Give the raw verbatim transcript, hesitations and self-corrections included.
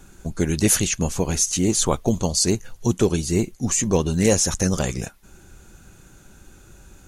que le défrichement forestier soit compensé, autorisé ou subordonné à certaines règles.